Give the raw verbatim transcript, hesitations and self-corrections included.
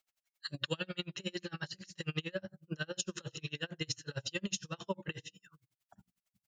Actualmente es la más extendida dada su facilidad de instalación y su bajo precio.